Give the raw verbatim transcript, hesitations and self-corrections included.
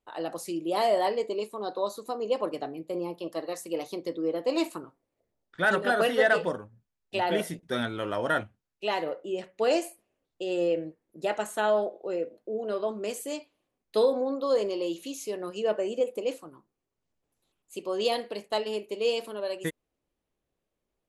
a la posibilidad de darle teléfono a toda su familia, porque también tenían que encargarse que la gente tuviera teléfono. Y Claro, me claro, sí, acuerdo ya era que, por claro, implícito en lo laboral. claro, y después, eh, ya pasado eh, uno o dos meses, todo el mundo en el edificio nos iba a pedir el teléfono, si podían prestarles el teléfono para que